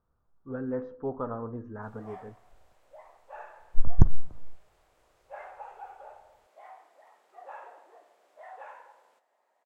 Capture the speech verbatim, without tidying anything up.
Well, let's poke around his lab a little.